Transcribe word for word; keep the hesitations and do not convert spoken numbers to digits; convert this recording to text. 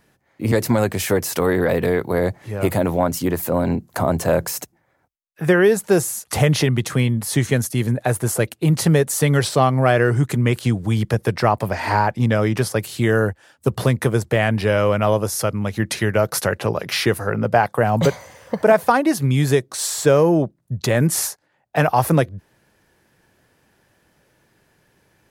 He writes more like a short story writer where yeah. he kind of wants you to fill in context. There is this tension between Sufjan Stevens as this like intimate singer-songwriter who can make you weep at the drop of a hat. You know, you just like hear the plink of his banjo and all of a sudden like your tear ducts start to like shiver in the background. But but I find his music so dense and often like